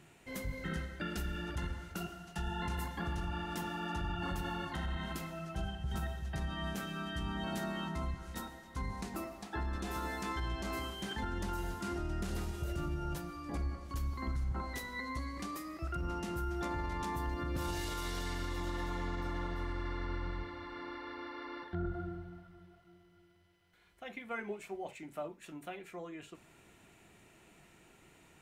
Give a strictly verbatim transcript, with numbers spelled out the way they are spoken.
Thank you very much for watching, folks, and thanks for all your support.